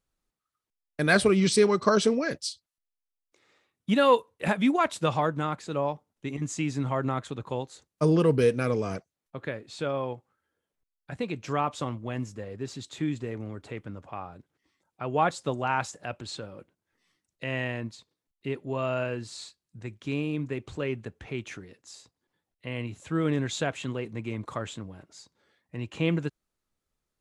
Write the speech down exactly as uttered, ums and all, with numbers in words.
And that's what you're seeing with Carson Wentz. You know, have you watched the Hard Knocks at all? The in-season Hard Knocks with the Colts? A little bit, not a lot. Okay, so I think it drops on Wednesday. This is Tuesday when we're taping the pod. I watched the last episode, and it was the game they played the Patriots, and he threw an interception late in the game, Carson Wentz. And he came to the